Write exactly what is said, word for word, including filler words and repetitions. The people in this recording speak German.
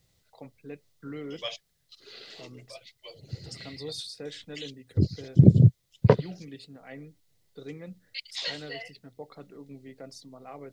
komplett blöd. Und das kann so sehr schnell in die Köpfe der Jugendlichen eindringen, dass keiner richtig mehr Bock hat, irgendwie ganz normal Arbeit